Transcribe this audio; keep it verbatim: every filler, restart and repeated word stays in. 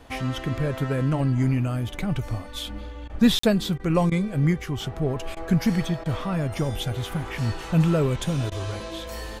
compared to their non-unionized counterparts. This sense of belonging and mutual support contributed to higher job satisfaction and lower turnover rates.